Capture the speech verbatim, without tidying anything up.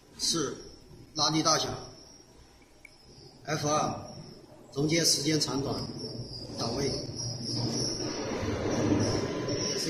是拉力大小 F 二 中间时间长短档位。